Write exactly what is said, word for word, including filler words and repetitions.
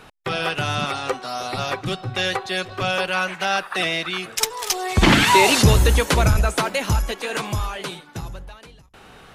ਪਰਾਂਦਾ ਗੁੱਤ ਚ ਪਰਾਂਦਾ ਤੇਰੀ ਤੇਰੀ ਗੁੱਤ ਚ ਪਰਾਂਦਾ ਸਾਡੇ ਹੱਥ ਚ ਰਮਾਲ ਨੀ